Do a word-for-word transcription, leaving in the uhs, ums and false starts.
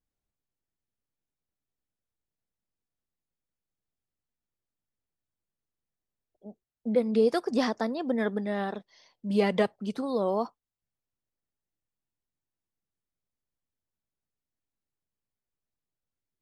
Dan dia itu kejahatannya benar-benar biadab gitu loh.